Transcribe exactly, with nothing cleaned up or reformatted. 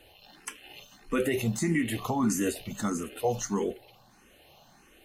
But they continue to coexist because of cultural